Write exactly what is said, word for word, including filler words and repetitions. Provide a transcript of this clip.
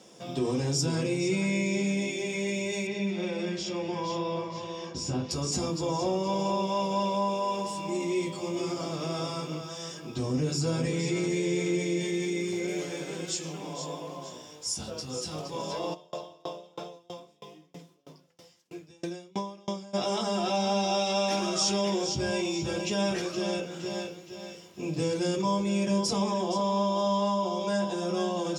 دو نظری شما صد تا طواف میکنم، دو نظری شما صد تا طواف. دل ما رو عرشو پیدا کرده، دل ما میره تا معراج